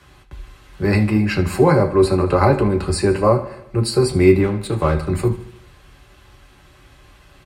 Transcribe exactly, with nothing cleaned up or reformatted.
Wer hingegen schon vorher bloß an Unterhaltung interessiert war, nutzt das Medium zur weiteren Verbreitung.